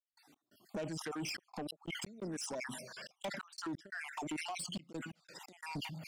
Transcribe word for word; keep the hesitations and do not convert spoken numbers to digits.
Life is very short, but what we do in this life, after it's returned, we must keep it, and